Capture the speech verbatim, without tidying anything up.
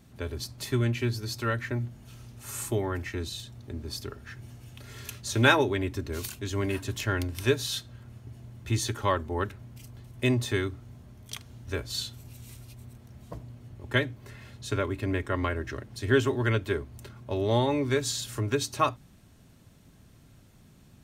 That is two inches this direction, four inches in this direction. So now what we need to do is we need to turn this piece of cardboard into this, okay? So that we can make our miter joint. So here's what we're gonna do. Along this, from this top